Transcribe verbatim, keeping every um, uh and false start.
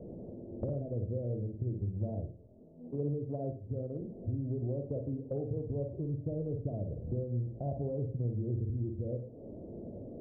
They had a very intriguing life. In his life's journey, he would work at the Overbrook Insane Asylum during operational years that he was there.